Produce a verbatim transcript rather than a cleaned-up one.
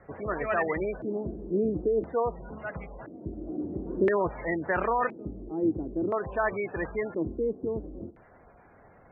Encima que está buenísimo. Mil pesos. Tenemos en terror. Ahí está, terror Chucky, trescientos pesos.